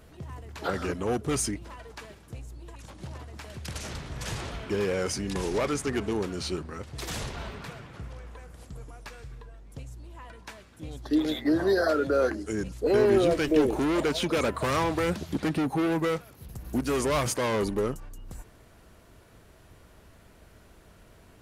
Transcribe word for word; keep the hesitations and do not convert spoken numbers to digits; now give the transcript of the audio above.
I get no pussy. Gay ass emo. Why this nigga doing this shit, bro? Teach me how to duck. Hey, hey, you think you cool that you got a crown, bro? You think you cool, bro? We just lost ours, bro.